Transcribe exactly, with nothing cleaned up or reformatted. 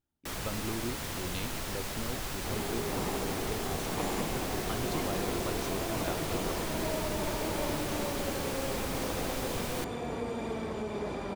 ബംഗളൂരു, പൂനെ, ലക്നൗ, ഉദയ്പൂർ എന്നിവിടങ്ങളിലെ അഞ്ച് വൈറൽ പരിശോധനാ ലാബുകൾ പ്രവർത്തിക്കുന്നു.